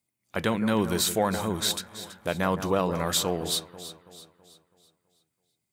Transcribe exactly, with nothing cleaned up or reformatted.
I don't know this foreign host that now dwell in our souls.